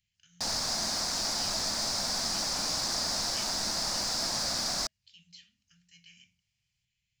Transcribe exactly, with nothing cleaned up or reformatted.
Came through after that.